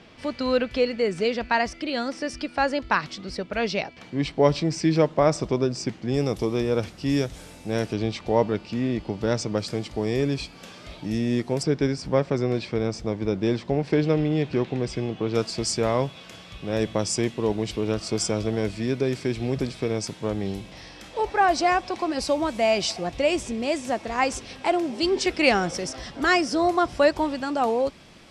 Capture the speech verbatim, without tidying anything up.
futuro que ele deseja para as crianças que fazem parte do seu projeto. E o esporte em si já passa toda a disciplina, toda a hierarquia, né, que a gente cobra aqui e conversa bastante com eles. E com certeza isso vai fazendo a diferença na vida deles, como fez na minha, que eu comecei no projeto social, né, e passei por alguns projetos sociais na minha vida e fez muita diferença para mim. O projeto começou modesto. Há três meses atrás eram vinte crianças, mais uma foi convidando a outra.